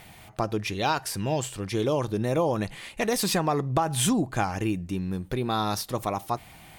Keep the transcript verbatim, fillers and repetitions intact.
Pado J-Ax, Mostro, J-Lord, Nerone, e adesso siamo al Bazooka Riddim. Prima strofa l'ha fatta